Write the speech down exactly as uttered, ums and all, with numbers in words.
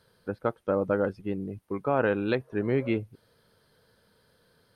kaks päeva tagasi kinni Bulgaarial elektrimüügi